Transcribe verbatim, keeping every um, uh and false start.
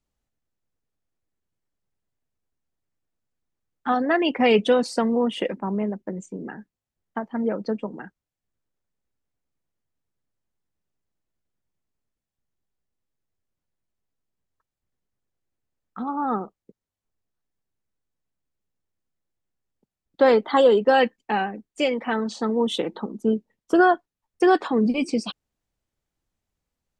哦，那你可以做生物学方面的分析吗？他他们有这种吗？哦，对，它有一个呃健康生物学统计，这个这个统计其实